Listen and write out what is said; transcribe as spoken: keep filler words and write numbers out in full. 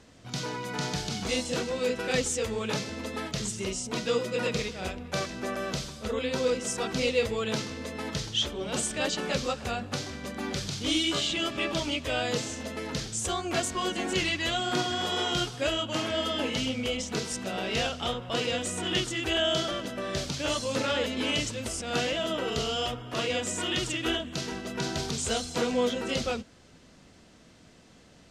Ветер воет, кайся, воля, здесь недолго до греха. Рулевой с похмелья воля, шхуна скачет, как блоха. И еще припомни, кайсь, сон Господень теребя, кобура и месть людская опоясали тебя. Кобура и месть людская опоясали тебя. Завтра может день пог...